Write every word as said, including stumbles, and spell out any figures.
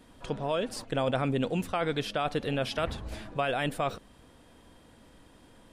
Truppe Holz. Genau, da haben wir eine Umfrage gestartet in der Stadt, weil einfach